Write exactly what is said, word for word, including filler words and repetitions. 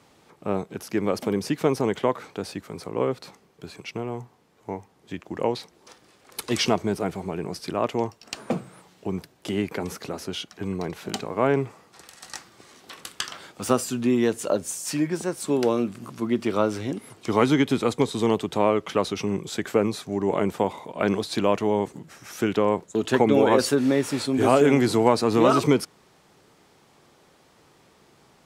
Äh, jetzt geben wir erstmal dem Sequencer eine Clock. Der Sequencer läuft. Ein bisschen schneller. So, sieht gut aus. Ich schnappe mir jetzt einfach mal den Oszillator und gehe ganz klassisch in meinen Filter rein. Was hast du dir jetzt als Ziel gesetzt? Wo, wollen, wo geht die Reise hin? Die Reise geht jetzt erstmal zu so einer total klassischen Sequenz, wo du einfach einen Oszillator-Filter so Techno-Acid-mäßig so ein bisschen? Ja, irgendwie sowas. Also ja. was ich mir jetzt